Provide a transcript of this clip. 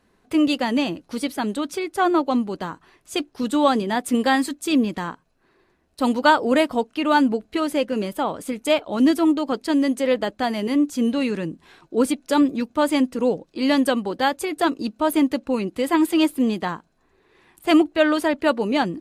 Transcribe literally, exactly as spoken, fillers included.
같은 기간에 구십삼조 칠천억 원보다 십구조 원이나 증가한 수치입니다. 정부가 올해 걷기로 한 목표 세금에서 실제 어느 정도 거쳤는지를 나타내는 진도율은 오십 점 육 퍼센트로 일 년 전보다 칠 점 이 퍼센트포인트 상승했습니다. 세목별로 살펴보면